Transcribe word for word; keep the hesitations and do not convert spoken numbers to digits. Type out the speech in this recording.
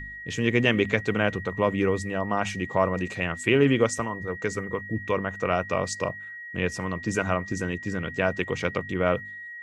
és mondjuk egy en bé kettőben el tudtak lavírozni a második, harmadik helyen fél évig, aztán onnantól kezdve, amikor Kutor megtalálta azt a, még egyszer mondom, tizenhárom, tizennégy, tizenöt játékosát, akivel